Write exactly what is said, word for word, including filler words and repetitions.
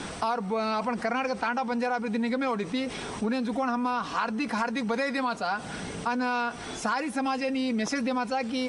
और अपन कर्नाटक तांडा बंजारा अभिवृद्धि निगम ओडिती उन्हें जो कोण हम हार्दिक हार्दिक बधाई देमाचा आणि सारी समाजाने मेसेज देमाचा की